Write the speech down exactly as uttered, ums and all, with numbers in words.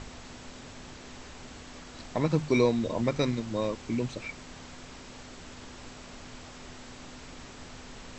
عامة كلهم عامة هم كلهم صح.